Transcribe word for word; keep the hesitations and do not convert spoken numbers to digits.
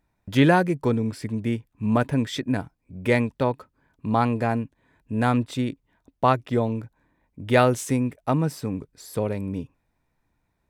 ꯖꯤꯂꯥꯒꯤ ꯀꯣꯅꯨꯡꯁꯤꯡꯗꯤ ꯃꯊꯪꯁꯤꯠꯅ ꯒꯦꯡꯇꯣꯛ, ꯃꯥꯡꯒꯟ, ꯅꯥꯝꯆꯤ, ꯄꯥꯛꯌꯣꯡ, ꯒ꯭ꯌꯥꯜꯁꯤꯡ ꯑꯃꯁꯨꯡ ꯁꯣꯔꯦꯡꯅꯤ꯫